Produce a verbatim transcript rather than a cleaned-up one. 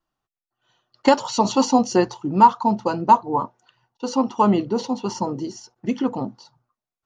quatre cent soixante-sept rue Marc-Antoine Bargoin, soixante-trois mille deux cent soixante-dix Vic-le-Comte